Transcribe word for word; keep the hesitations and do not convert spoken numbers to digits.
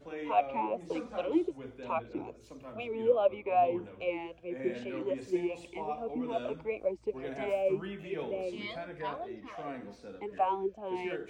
podcast, like literally just talk to us. We really love you guys, and we appreciate you listening, and we hope you have a great rest of your day, day, and Valentine's.